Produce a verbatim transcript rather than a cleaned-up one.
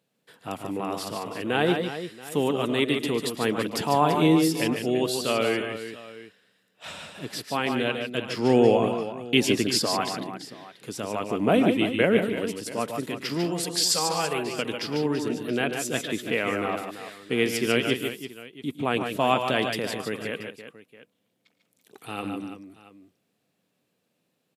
Uh, from last time. And I thought I needed to explain what a tie is and also explain that a draw isn't exciting. Because they were like, well, maybe the American listeners might think a draw is exciting, but a draw isn't. And that's actually fair enough. Because, you know, if you're playing five-day test cricket, um,